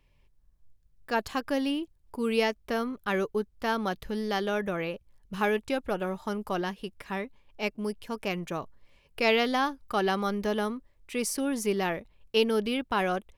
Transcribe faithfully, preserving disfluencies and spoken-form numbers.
কথাকলি, কুড়িয়াট্টম আৰু ওট্টা মথুল্লালৰ দৰে ভাৰতীয় প্ৰদৰ্শন কলা শিক্ষাৰ এক মুখ্য কেন্দ্ৰ, কেৰালা, কলামণ্ডলম, ত্ৰিশূৰ জিলাৰ এই নদীৰ পাৰত